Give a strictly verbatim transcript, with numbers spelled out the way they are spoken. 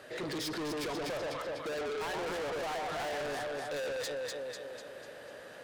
secondary school jumper, then I know for a fact I have uh,